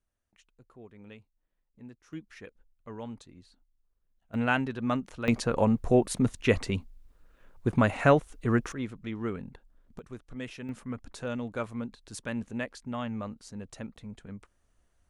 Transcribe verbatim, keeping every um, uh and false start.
accordingly in the troopship Orontes, and landed a month later on Portsmouth jetty, with my health irretrievably ruined, but with permission from a paternal government to spend the next nine months in attempting to improve.